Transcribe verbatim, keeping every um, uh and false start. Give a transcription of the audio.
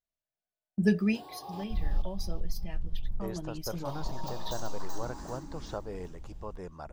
The Greeks later also established colonies Estas personas along the coast. Intentan averiguar cuánto sabe el equipo de Mar